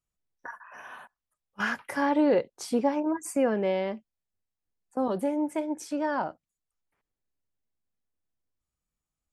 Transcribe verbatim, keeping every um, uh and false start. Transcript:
わかる。違いますよね。そう、全然違う。